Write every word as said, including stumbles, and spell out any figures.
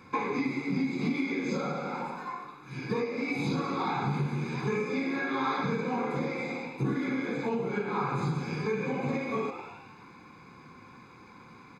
Three minutes over the eyes.